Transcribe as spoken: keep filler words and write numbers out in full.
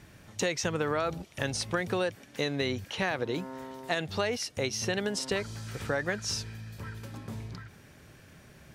Take some of the rub and sprinkle it in the cavity and place a cinnamon stick for fragrance,